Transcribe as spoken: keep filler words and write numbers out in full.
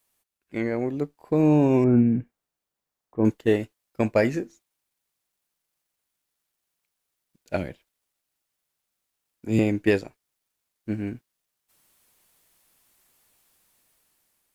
Hagámoslo con... ¿Con qué? ¿Con países? A ver, eh, empieza. Ujú.